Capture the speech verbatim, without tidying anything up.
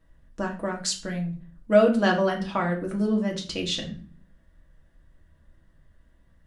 Black Rock Spring. Road level and hard with little vegetation.